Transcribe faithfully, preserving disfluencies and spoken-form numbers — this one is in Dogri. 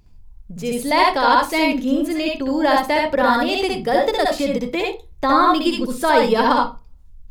जिसलै काक्स ऐंड किंग्स ने टूर आस्तै पुराने ते गलत नक्शे दित्ते तां मिगी गुस्सा आई गेआ हा।